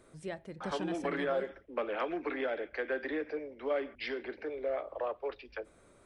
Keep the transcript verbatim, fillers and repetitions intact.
زیاتر هەموو بڕیارێک کە دەدرێتن دوای گوێگرتن لە راپۆرتی